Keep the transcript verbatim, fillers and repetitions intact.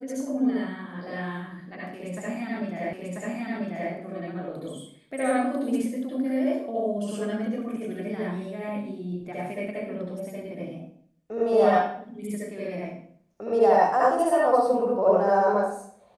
Es como la la la que están en la mitad que están en la mitad del problema los dos. Pero algo tuviste tú que ver o solamente porque tú eres la amiga y te afecta que los dos estén de pelea. ¿Algo Mira, tuviste que ver ahí? mira, antes éramos un grupo nada más.